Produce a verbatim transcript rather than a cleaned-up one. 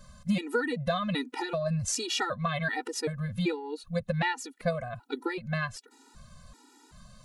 The inverted dominant pedal in the C-sharp minor episode reveals, with the massive coda, a great master.